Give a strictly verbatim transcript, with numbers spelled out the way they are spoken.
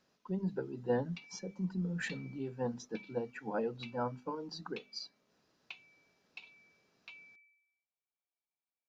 Queensberry then set into motion the events that led to Wilde's downfall and disgrace.